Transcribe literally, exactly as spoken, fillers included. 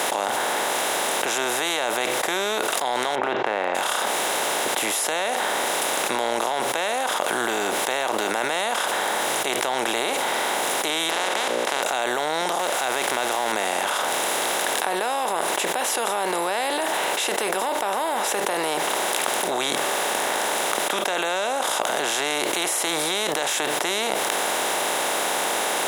Je vais avec eux en Angleterre. Tu sais, mon grand-père, le père de ma mère, est anglais et il habite à Londres avec ma grand-mère. Alors, tu passeras Noël chez tes grands-parents cette année? Oui. Tout à l'heure, j'ai essayé d'acheter